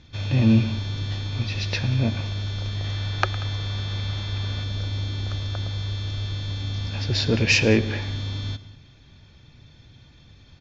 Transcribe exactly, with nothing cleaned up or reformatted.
and I'll just turn that as a sort of shape.